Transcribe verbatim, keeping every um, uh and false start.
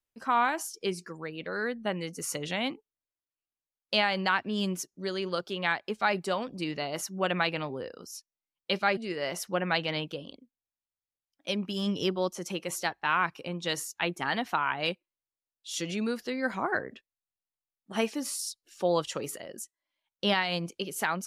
cost is greater than the decision. And that means really looking at, if I don't do this, what am I going to lose? If I do this, what am I going to gain? And being able to take a step back and just identify, should you move through your heart? Life is full of choices. And it sounds